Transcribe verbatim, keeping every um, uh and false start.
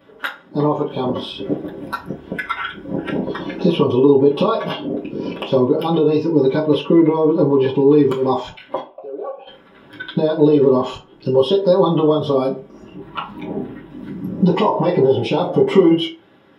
and off it comes. This one's a little bit tight, so we'll go underneath it with a couple of screwdrivers and we'll just lever it off. There we go. Now lever it off, and we'll set that one to one side. The clock mechanism shaft protrudes